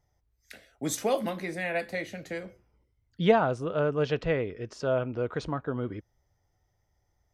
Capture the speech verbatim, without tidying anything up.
Was twelve Monkeys an adaptation too? Yeah, it's uh, Le Jeté. It's um, the Chris Marker movie.